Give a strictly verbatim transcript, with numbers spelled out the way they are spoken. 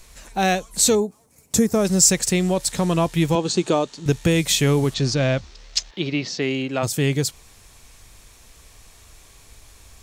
Uh, so, two thousand sixteen, what's coming up? You've obviously got the big show, which is uh, E D C Las Vegas.